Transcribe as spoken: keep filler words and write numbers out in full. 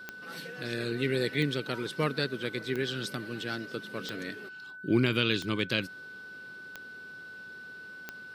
El llibre de crims del Carles Porta, tots aquests llibres ens estan punxant tots força bé. Una de les novetats